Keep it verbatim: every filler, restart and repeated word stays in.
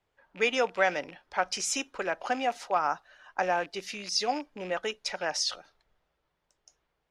Radio Bremen participe pour la première fois à la diffusion numérique terrestre.